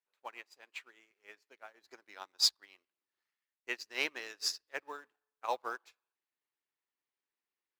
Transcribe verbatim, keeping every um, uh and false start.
twentieth century is the guy who's going to be on the screen. His name is Edward Albert